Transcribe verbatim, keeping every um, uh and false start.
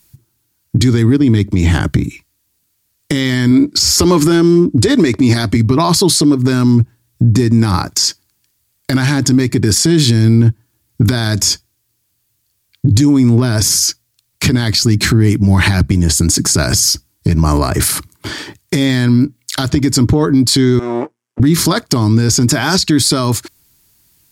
do they really make me happy? And some of them did make me happy, but also some of them did not. And I had to make a decision that doing less can actually create more happiness and success in my life. And I think it's important to reflect on this and to ask yourself,